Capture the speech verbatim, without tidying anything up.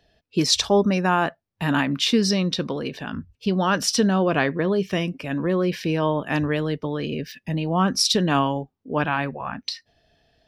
He's told me that, and I'm choosing to believe him. He wants to know what I really think and really feel and really believe, and he wants to know what I want.